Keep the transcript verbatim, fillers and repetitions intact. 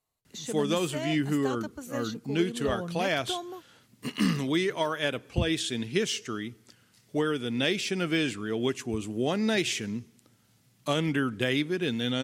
For those of you who are, are new to our class, we are at a place in history where the nation of Israel, which was one nation under David and then